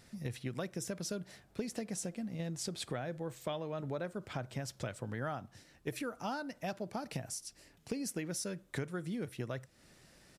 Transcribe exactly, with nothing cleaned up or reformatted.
If you like this episode, please take a second and subscribe or follow on whatever podcast platform you're on. If you're on Apple Podcasts, please leave us a good review if you like.